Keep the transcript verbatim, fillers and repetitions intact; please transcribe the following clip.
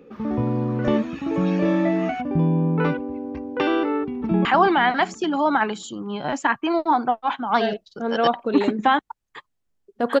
حاول مع نفسي اللي هو معلش يعني ساعتين وهنروح نعيط هنروح كلنا. فاهمة؟ طب كنت